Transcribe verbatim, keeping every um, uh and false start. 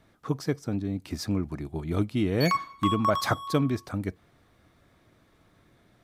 흑색 선전이 기승을 부리고 여기에 이른바 작전 비슷한 게